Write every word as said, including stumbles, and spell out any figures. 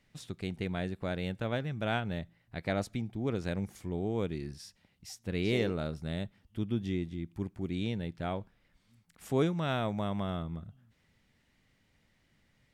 quem tem mais de quarenta vai lembrar, né? Aquelas pinturas eram flores, estrelas, Sim. né? Tudo de, de purpurina e tal. Foi uma... uma, uma, uma...